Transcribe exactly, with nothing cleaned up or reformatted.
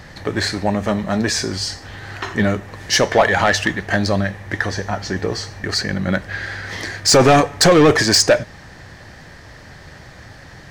But this is one of them, and this is, you know, shop like your high street depends on it, because it actually does. You'll see in a minute. So the Totally Local is a step